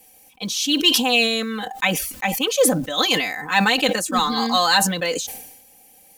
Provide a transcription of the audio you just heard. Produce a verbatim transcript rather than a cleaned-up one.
And she became, I th- I think she's a billionaire. I might get this wrong. Mm-hmm. I'll, I'll ask me, but she,